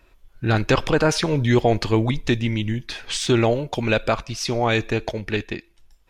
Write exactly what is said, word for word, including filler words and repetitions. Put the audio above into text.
L'interprétation dure entre huit et dix minutes, selon comme la partition a été complétée.